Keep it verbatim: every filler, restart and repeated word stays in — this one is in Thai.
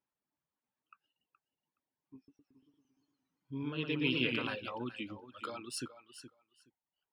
ไม่ได้มีเหตุอะไรแล้วอยู่ๆมันก็รู้สึก